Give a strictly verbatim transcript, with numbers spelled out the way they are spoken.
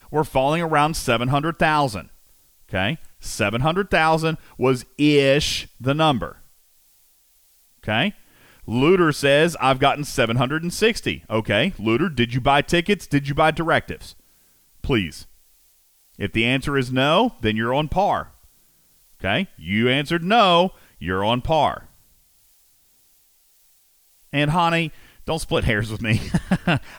were falling around seven hundred thousand. Okay? seven hundred thousand was ish the number. Okay? Looter says, I've gotten seven hundred sixty. Okay, Looter, did you buy tickets? Did you buy directives? Please. If the answer is no, then you're on par. Okay? You answered no, you're on par. And honey, don't split hairs with me.